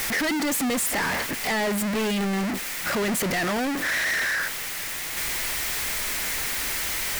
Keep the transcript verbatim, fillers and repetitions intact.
could dismiss that as being coincidental.